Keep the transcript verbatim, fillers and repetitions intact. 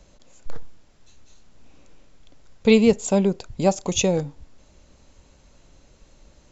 привет салют я скучаю